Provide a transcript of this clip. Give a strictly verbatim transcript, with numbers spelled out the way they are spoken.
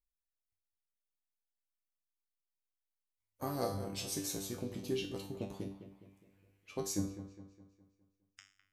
Ah, je sais que c'est assez compliqué, j'ai pas trop compris. Je crois que c'est